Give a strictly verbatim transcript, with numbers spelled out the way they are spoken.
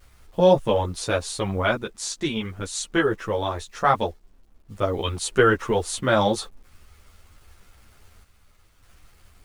Hawthorne says somewhere that steam has spiritualized travel, though unspiritual smells